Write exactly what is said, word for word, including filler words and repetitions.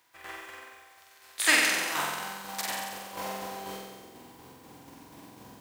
最重要的。